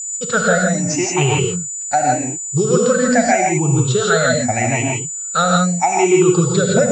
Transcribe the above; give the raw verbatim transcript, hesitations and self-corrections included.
थाखाय मोनसे आयेन आरो गुबुनफोरनि थाखाय गुबुन मोनसे आयेन खालायनाय आं आंनि लोगोखौ जोबोद